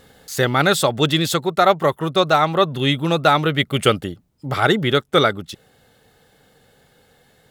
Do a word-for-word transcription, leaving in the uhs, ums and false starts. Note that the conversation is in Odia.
ସେମାନେ ସବୁ ଜିନିଷକୁ ତା'ର ପ୍ରକୃତ ଦାମ୍‌ର ଦୁଇଗୁଣ ଦାମ୍‌ରେ ବିକୁଚନ୍ତି, ଭାରି ବିରକ୍ତ ଲାଗୁଚି ।